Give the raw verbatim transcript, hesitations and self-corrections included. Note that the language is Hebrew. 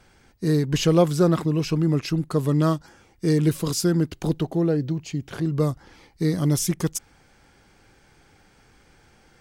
בשלב זה אנחנו לא שומעים על שום כוונה לפרסם את פרוטוקול העדות שהתחיל בה הנשיא קצב.